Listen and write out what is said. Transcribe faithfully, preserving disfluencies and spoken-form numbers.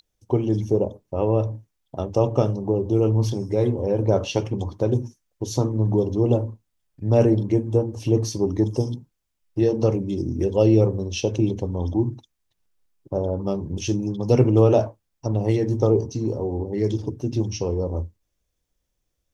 كل الفرق. فهو أنا متوقع إن جوارديولا الموسم الجاي هيرجع بشكل مختلف، خصوصا إن جوارديولا مرن جدا، فليكسبل جدا، يقدر ي- يغير من الشكل اللي كان موجود. آه، ما- مش المدرب اللي هو لا، أنا هي دي طريقتي أو هي دي خطتي ومش هغيرها.